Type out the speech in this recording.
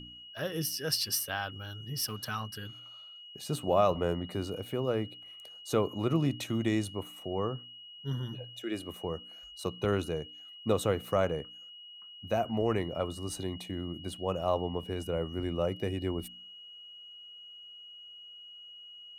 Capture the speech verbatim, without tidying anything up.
Uh, it's that's just sad, man. He's so talented. It's just wild, man, because I feel like so literally two days before yeah, Mhm. two days before, so Thursday no, sorry, Friday. That morning, I was listening to this one album of his that I really liked that he did with